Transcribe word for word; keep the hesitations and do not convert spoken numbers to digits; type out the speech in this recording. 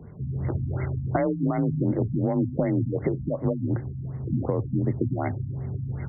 Sales management is one thing, but it's not wrong, of course, this is why.